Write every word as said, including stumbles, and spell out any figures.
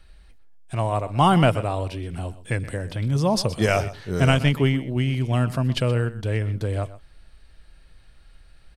And a lot of my methodology in health in parenting is also healthy. Yeah, yeah. And I think we, we learn from each other day in and day out.